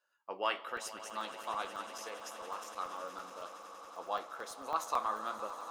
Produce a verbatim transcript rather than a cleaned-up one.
A white Christmas, ninety-five, ninety-six, the last time I remember. A white Christmas, last time I remember